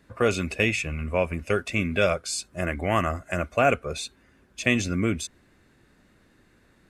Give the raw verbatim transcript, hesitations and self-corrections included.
A presentation involving thirteen ducks, an iguana, and a platypus changed the mood.